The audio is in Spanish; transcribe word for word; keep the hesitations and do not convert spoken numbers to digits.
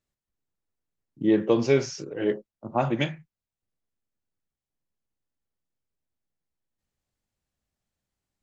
Y entonces, eh, ajá, dime.